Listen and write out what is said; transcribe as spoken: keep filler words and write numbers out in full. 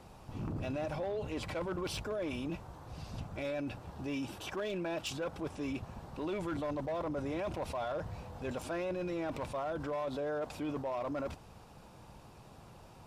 and that hole is covered with screen, and the screen matches up with the louvers on the bottom of the amplifier. There's a fan in the amplifier, draws air up through the bottom and up